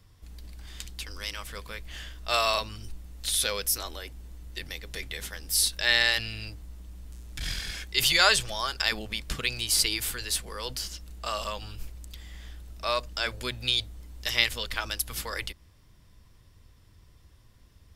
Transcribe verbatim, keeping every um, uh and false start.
Turn rain off real quick. Um, so it's not like it'd make a big difference. And if you guys want, I will be putting the save for this world um, up. I would need a handful of comments before I do.